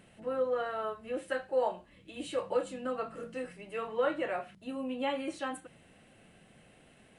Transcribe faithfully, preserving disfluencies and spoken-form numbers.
был э, Вилсаком и еще очень много крутых видеоблогеров, и у меня есть шанс